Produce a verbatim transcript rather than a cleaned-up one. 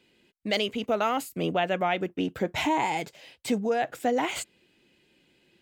Many people asked me whether I would be prepared to work for less.